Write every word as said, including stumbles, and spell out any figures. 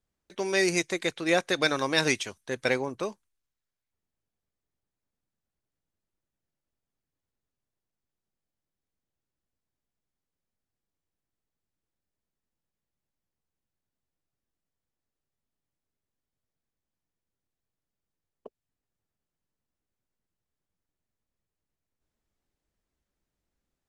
Tú me dijiste que estudiaste, bueno, no me has dicho, te pregunto.